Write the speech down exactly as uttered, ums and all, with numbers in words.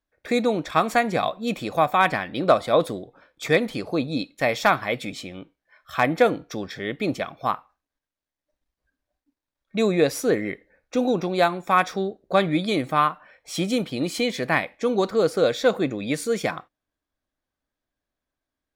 推动长三角一体化发展领导小组全体会议在上海举行，韩正主持并讲话。六月四日，中共中央发出关于印发《习近平新时代中国特色社会主义思想